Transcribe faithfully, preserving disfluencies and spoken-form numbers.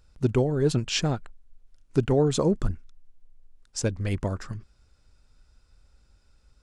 "The door isn't shut. The door's open," said May Bartram.